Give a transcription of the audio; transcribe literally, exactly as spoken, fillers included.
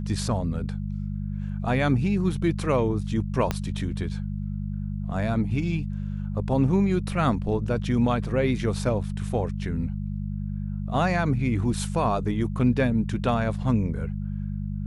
dishonored. I am he whose betrothed you prostituted. I am he upon whom you trampled that you might raise yourself to fortune. I am he whose father you condemned to die of hunger.